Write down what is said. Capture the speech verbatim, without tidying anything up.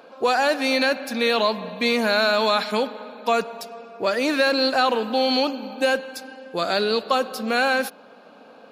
وأذنت لربها وحقت وإذا الأرض مدت وألقت ما